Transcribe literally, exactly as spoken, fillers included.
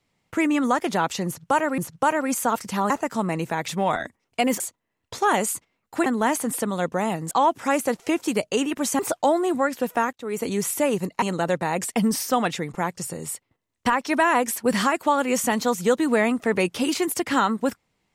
premium luggage options, buttery, buttery soft Italian, ethical manufacture more. And it's plus quick and less than similar brands, all priced at fifty to eighty percent. Only works with factories that use safe and alien leather bags and so much green practices. Pack your bags with high-quality essentials you'll be wearing for vacations to come with